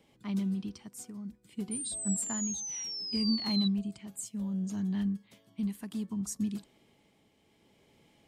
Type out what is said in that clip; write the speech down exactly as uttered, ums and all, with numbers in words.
eine Meditation für dich. Und zwar nicht irgendeine Meditation, sondern eine Vergebungsmeditation.